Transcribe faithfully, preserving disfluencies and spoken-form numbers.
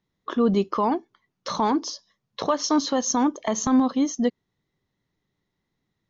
Clos des Camps, trente, trois cent soixante à Saint-Maurice-de